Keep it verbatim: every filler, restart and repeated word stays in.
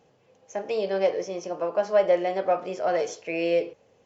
something you don't get to see in Singapore because why the landed properties all like straight